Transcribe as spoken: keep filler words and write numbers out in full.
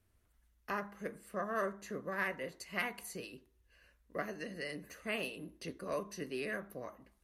I prefer to ride a taxi rather than train to go to the airport.